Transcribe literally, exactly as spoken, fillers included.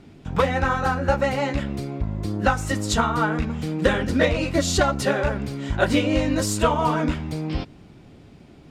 When all our loving lost its charm, learned to make a shelter out in the storm.